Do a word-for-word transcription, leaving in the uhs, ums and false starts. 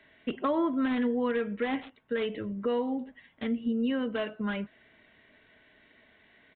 The old man wore a breastplate of gold, and he knew about my